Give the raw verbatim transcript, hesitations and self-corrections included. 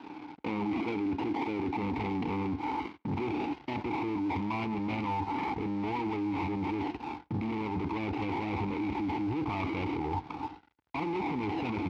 and we said in the Kickstarter campaign, and this episode was monumental in more ways than just being able to broadcast live from the A C C Hip Hop Festival. Our listeners sent us